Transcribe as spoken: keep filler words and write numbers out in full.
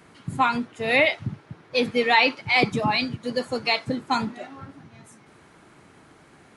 functor is the right adjoint to the forgetful functor.